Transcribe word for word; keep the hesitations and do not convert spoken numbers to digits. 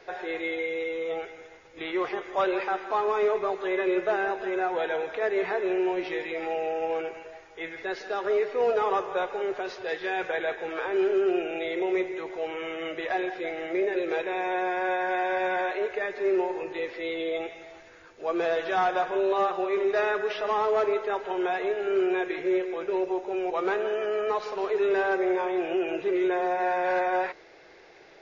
ليحق الحق ويبطل الباطل ولو كره المجرمون إذ تستغيثون ربكم فاستجاب لكم أني ممدكم بألف من الملائكة مردفين وما جعله الله إلا بشرى ولتطمئن به قلوبكم وما النصر إلا من عند الله